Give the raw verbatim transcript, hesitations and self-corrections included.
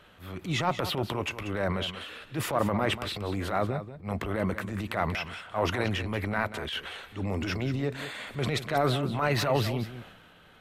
e já passou por outros programas de forma mais personalizada, num programa que dedicámos aos grandes magnatas do mundo dos mídia, mas neste caso mais aos